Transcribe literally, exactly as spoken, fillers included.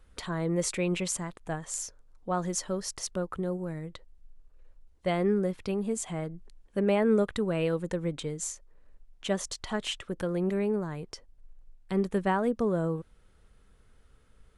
Time the stranger sat thus, while his host spoke no word. Then, lifting his head, the man looked away over the ridges, just touched with the lingering light, and the valley below